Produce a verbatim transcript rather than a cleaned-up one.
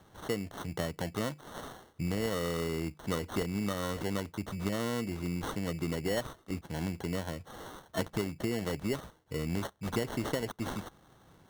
comme son pas à temps plein, mais euh, voilà, qui anime un journal quotidien, des émissions hebdomadaires, et qui a une première euh, actualité, on va dire, euh, mais qui est assez cher et spécifique.